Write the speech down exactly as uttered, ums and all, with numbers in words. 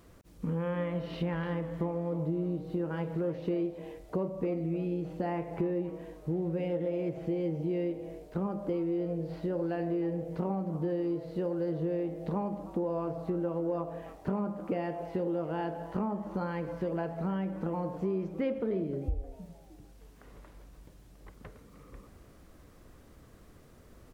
Un chien pendu sur un clocher, copez-lui sa queue, vous verrez ses yeux. Trente et un sur la lune, trente-deux sur le jeu, trente-trois sur le roi, trente-quatre sur le rat, trente-cinq sur la trinque, trente-six, t'es prise.